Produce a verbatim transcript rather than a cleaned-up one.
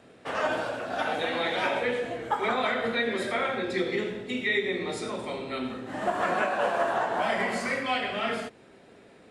Everything like that fish? Well, everything was fine until he, he gave him my cell phone number. Hey, he seemed like a nice